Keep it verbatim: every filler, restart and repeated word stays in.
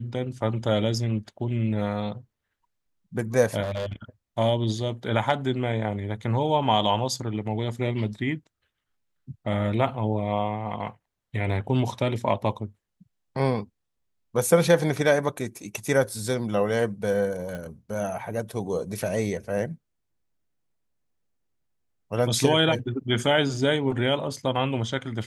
جدا، فانت لازم تكون اه بتدافع. آه، آه، بالظبط الى حد ما يعني. لكن هو مع العناصر اللي موجوده في ريال مدريد، آه لا هو يعني هيكون مختلف اعتقد. امم بس انا شايف ان في لعيبه كت- كتير هتتظلم لو لعب ب- بحاجات هجو- دفاعيه، فاهم؟ ولا انت بس هو شايف يلعب ايه؟ دفاعي ازاي والريال اصلا عنده مشاكل